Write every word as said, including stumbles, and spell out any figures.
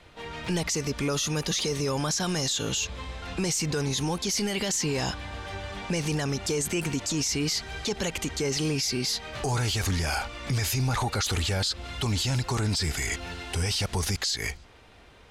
Να ξεδιπλώσουμε το σχέδιό μας αμέσως, με συντονισμό και συνεργασία, με δυναμικές διεκδικήσεις και πρακτικές λύσεις. Ώρα για δουλειά, με δήμαρχο Καστοριάς τον Γιάννη Κορεντζίδη. Το έχει αποδείξει.